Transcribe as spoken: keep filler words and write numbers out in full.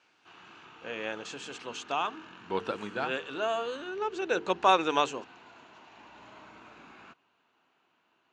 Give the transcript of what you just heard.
אני חושב ששלושתם. באותה מידה? לא, לא בסדר, כל פעם זה משהו.